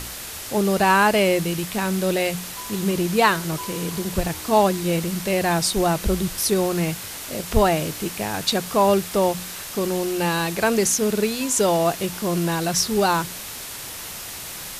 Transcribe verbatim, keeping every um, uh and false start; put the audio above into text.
onorare dedicandole il Meridiano, che dunque raccoglie l'intera sua produzione eh, poetica. Ci ha accolto con un grande sorriso e con la sua